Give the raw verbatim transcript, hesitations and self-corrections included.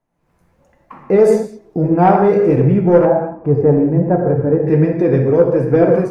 Es un ave herbívora que se alimenta preferentemente de brotes verdes